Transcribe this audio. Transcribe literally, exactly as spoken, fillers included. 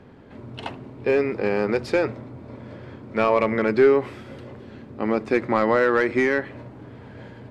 in, and it's in. Now what I'm going to do, I'm going to take my wire right here